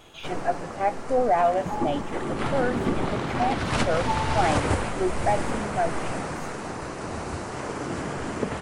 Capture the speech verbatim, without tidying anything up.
of the pectoralis matrix occurs in the transverse plane through pressing motions.